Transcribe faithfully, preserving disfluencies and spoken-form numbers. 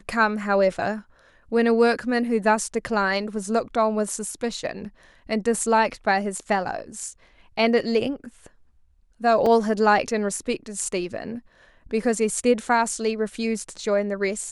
come, however, when a workman who thus declined was looked on with suspicion and disliked by his fellows, and at length, though all had liked and respected Stephen, because he steadfastly refused to join the rest,